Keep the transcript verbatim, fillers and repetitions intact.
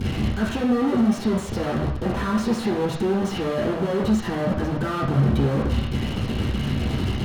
After a moment he stood still, and passed us through our steel sphere and waved his head as a god might do.